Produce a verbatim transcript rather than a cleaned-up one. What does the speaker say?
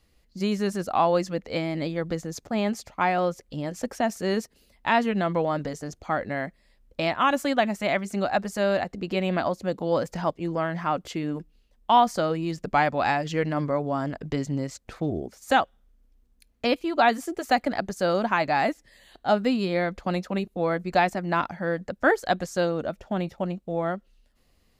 Jesus is always within your business plans, trials, and successes as your number one business partner. And honestly, like I say every single episode at the beginning, my ultimate goal is to help you learn how to also use the Bible as your number one business tool. So if you guys, this is the second episode, hi guys, of the year of twenty twenty-four. If you guys have not heard the first episode of twenty twenty-four,